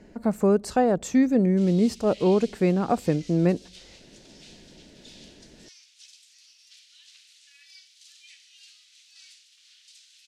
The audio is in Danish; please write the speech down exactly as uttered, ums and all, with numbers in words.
Danmark har fået treogtyve nye ministre, otte kvinder og femten mænd.